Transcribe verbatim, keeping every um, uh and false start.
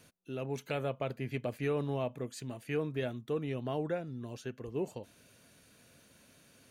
La buscada participación o aproximación de Antonio Maura no se produjo.